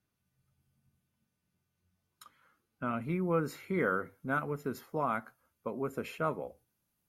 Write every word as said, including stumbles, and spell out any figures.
Now he was here not with his flock, but with a shovel.